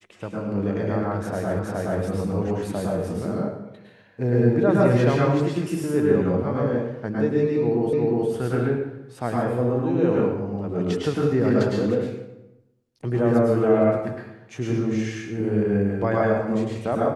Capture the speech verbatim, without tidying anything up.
Kitabın böyle en arka sayfa sayfasında, boş bir sayfasında e, biraz yaşanmışlık hissi veriyor bana ve hani dediğim gibi o, o sarı sayfalar oluyor ya, onlar böyle çıtır diye açılır. Biraz böyle artık çürümüş, e, bayağı yapmış kitap.